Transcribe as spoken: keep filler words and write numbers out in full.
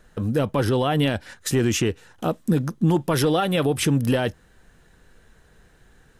Да, пожелания к следующей. Ну, пожелания, в общем, для